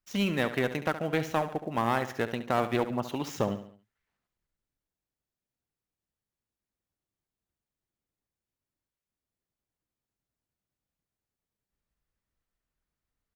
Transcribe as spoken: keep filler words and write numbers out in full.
Sim, né, eu queria tentar conversar um pouco mais, queria tentar ver alguma solução.